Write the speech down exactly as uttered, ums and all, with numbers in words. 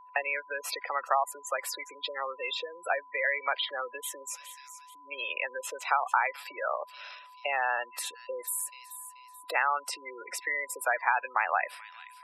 any of this to come across as like sweeping generalizations. I very much know this is me and this is how I feel, and it's down to experiences I've had in my life.